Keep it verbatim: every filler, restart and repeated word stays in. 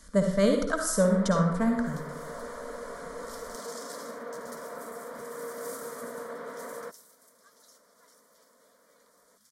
The Fate of Sir John Franklin.